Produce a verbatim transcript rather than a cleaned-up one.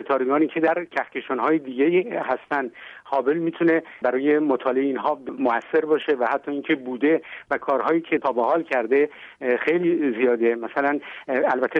ستارگانی که در کهکشان‌های دیگه هستن. هابل میتونه برای مطالعه اینها موثر باشه و حتی اینکه بوده و کارهایی که تا به حال کرده خیلی زیاده. مثلا البته